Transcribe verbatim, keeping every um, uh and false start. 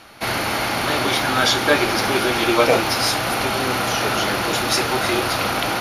Мы обычно наши таргеты используем элеватор после всех конференций.